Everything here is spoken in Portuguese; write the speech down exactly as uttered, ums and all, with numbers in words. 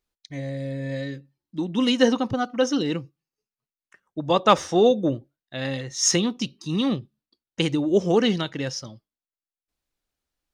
é, do, do líder do Campeonato Brasileiro. O Botafogo, é, sem o Tiquinho, perdeu horrores na criação.